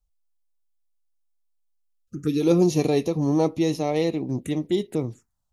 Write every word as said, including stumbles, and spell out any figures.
Pues yo lo dejo encerradito como una pieza, a ver, un tiempito.